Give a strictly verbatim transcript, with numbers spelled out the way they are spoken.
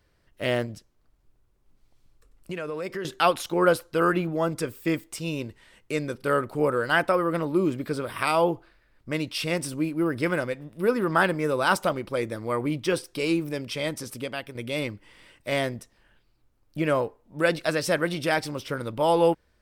And, you know, the Lakers outscored us thirty-one to fifteen in the third quarter. And I thought we were going to lose because of how many chances we, we were giving them. It really reminded me of the last time we played them, where we just gave them chances to get back in the game. And, you know, Reg, as I said, Reggie Jackson was turning the ball over.